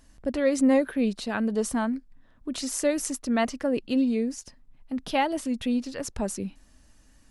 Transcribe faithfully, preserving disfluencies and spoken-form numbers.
But there is no creature under the sun which is so systematically ill-used and carelessly treated as pussy.